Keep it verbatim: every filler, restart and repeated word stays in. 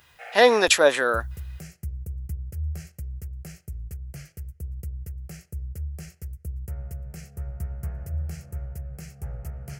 Hang the treasure.